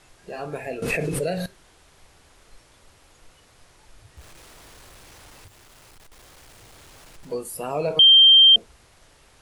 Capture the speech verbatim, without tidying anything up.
يا عم حلو. تحب الفراخ؟ بص هقولك